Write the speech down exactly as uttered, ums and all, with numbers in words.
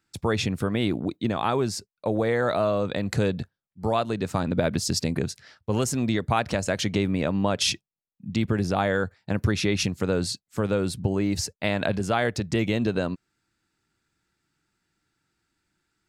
inspiration for me. You know, I was aware of and could broadly define the Baptist distinctives, but listening to your podcast actually gave me a much deeper desire and appreciation for those for those beliefs and a desire to dig into them.